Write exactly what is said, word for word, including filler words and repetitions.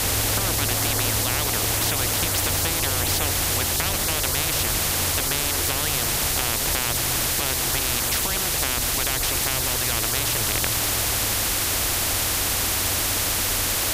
but a dB louder, so it keeps the fader, so without automation, the main volume uh, path, but the trim path would actually have all the automation data.